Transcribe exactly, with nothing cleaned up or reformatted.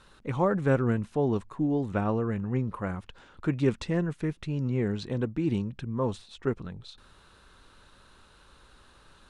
A hard veteran full of cool valor and ringcraft could give ten or fifteen years and a beating to most striplings.